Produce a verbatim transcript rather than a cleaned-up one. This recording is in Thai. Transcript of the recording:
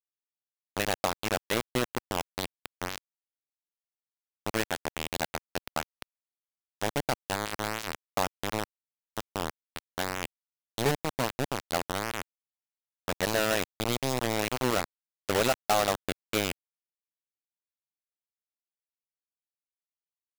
ในตอนที่แบบได้เลือกลูกน้องบริษัทนี้นะครับแล้วก็จับได้ตอนที่เราเลือกลูกน้องไม่เหมือนเรามากเหมือนกันเลยนี่เลยที่แบบสมมติเราเราเราเอง